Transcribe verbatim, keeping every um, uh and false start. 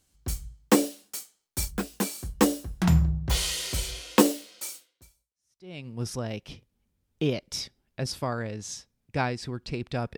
Sting was like it as far as guys who were taped up